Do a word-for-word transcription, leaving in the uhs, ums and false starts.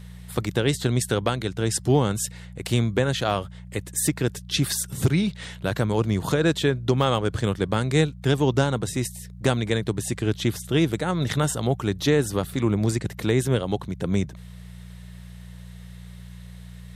הגיטריסט של מיסטר בנגל, טרייס ברואנס, הקים בין השאר את Secret Chiefs שלוש, להקה מאוד מיוחדת שדומה מהרבה בחינות לבנגל. טרוור דן, הבסיסט, גם ניגן איתו ב-Secret Chiefs שלוש, וגם נכנס עמוק לג'אז ואפילו למוזיקת קלייזמר עמוק מתמיד.